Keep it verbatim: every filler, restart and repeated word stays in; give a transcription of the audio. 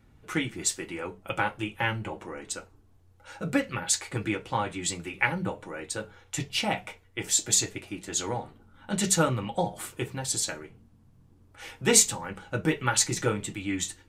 Previous video about the AND operator. A bit mask can be applied using the AND operator to check if specific heaters are on and to turn them off if necessary. This time a bit mask is going to be used